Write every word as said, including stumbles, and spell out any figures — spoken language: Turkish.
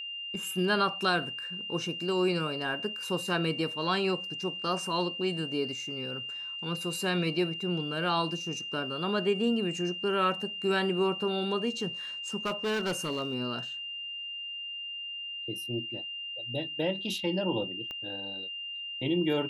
üstünden atlardık. O şekilde oyun oynardık. Sosyal medya falan yoktu. Çok daha sağlıklıydı diye düşünüyorum. Ama sosyal medya bütün bunları aldı çocuklardan. Ama dediğin gibi çocukları artık güvenli bir ortam olmadığı için sokaklara da salamıyorlar. Kesinlikle. Be- belki şeyler olabilir. Ee, benim gördüğüm